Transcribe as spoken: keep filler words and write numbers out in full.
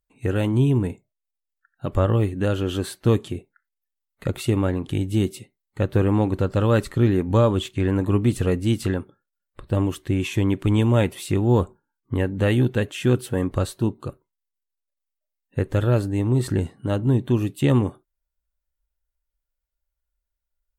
и ранимы, а порой даже жестоки, как все маленькие дети, которые могут оторвать крылья бабочки или нагрубить родителям, потому что еще не понимают всего, не отдают отчет своим поступкам. Это разные мысли на одну и ту же тему.